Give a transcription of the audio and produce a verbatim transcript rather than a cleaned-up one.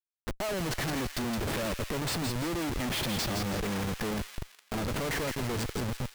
That one was kind of doomed to fail, but there were some really interesting songwriting in it too. Uh, the first record was